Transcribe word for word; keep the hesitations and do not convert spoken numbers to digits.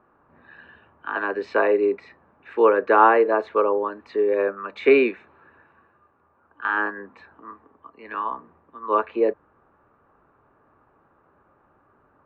and I decided before I die, that's what I want to um, achieve. And um, you know, I'm, I'm lucky. I